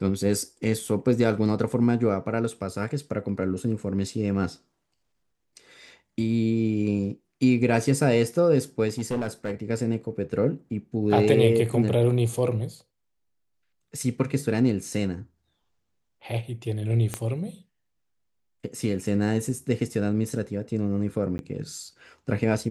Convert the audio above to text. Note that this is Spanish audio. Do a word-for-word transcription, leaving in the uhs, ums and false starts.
Entonces, eso pues de alguna u otra forma ayudaba para los pasajes, para comprar los uniformes y demás. Y, y gracias a esto, después hice las prácticas en Ecopetrol y Ah, tenía pude que tener, comprar uniformes. sí, porque esto era en el SENA. Je, ¿y tienen uniforme? Eh, Sí, el SENA es es de gestión administrativa, tiene un uniforme que es un traje basi-